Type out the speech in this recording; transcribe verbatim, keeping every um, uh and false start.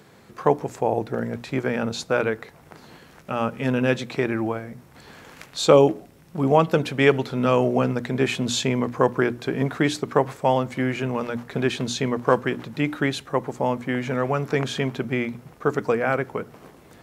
propofol during a T V anesthetic uh, in an educated way. So we want them to be able to know when the conditions seem appropriate to increase the propofol infusion, when the conditions seem appropriate to decrease propofol infusion, or when things seem to be perfectly adequate.